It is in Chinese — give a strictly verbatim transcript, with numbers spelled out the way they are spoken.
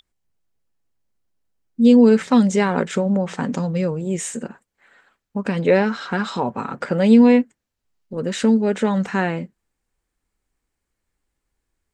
因为放假了，周末反倒没有意思的。我感觉还好吧，可能因为我的生活状态